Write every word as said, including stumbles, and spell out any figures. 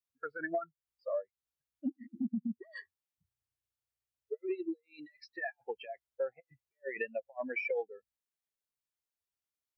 Chris, anyone? Sorry. Rhodey lay next to Applejack, her head buried in the farmer's shoulder.